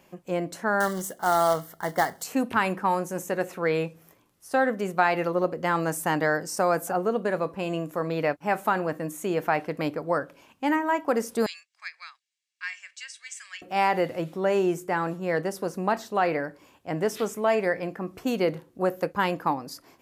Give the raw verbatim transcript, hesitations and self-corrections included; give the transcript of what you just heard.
In terms of, I've got two pine cones instead of three, sort of divided a little bit down the center, so it's a little bit of a painting for me to have fun with and see if I could make it work. And I like what it's doing quite well. I have just recently added a glaze down here. This was much lighter, and this was lighter and competed with the pine cones.